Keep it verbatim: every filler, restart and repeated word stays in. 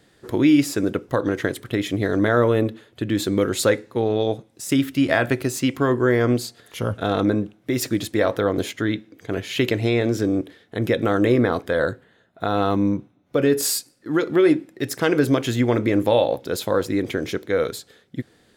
police and the Department of Transportation here in Maryland to do some motorcycle safety advocacy programs. Sure. Um, and basically just be out there on the street, kind of shaking hands and, and getting our name out there. Um, but it's re- really, it's kind of as much as you want to be involved as far as the internship goes. You